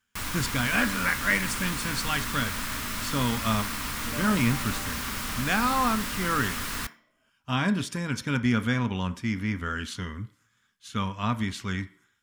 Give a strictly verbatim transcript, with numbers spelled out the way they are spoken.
This guy, that's the greatest thing since sliced bread. So, uh, very interesting. Now I'm curious. I understand it's going to be available on T V very soon. So, obviously,